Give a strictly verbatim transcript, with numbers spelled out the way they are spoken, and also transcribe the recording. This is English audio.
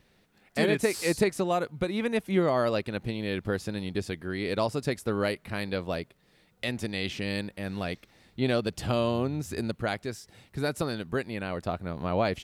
Dude, and it takes it takes a lot of, but even if you are like an opinionated person and you disagree, it also takes the right kind of like intonation and like, you know, the tones in the practice, because that's something that Brittany and I were talking about, my wife.